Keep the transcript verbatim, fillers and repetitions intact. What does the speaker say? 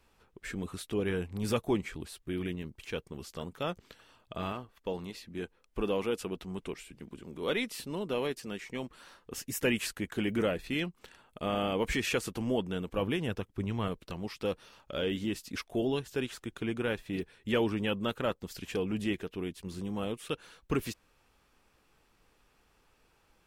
В общем, их история не закончилась с появлением печатного станка, а вполне себе продолжается. Об этом мы тоже сегодня будем говорить. Но давайте начнем с исторической каллиграфии. А, вообще сейчас это модное направление, я так понимаю, потому что а, есть и школа исторической каллиграфии. Я уже неоднократно встречал людей, которые этим занимаются, профессионально.